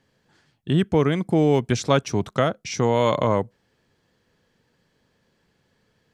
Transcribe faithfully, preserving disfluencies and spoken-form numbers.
І по ринку пішла чутка, що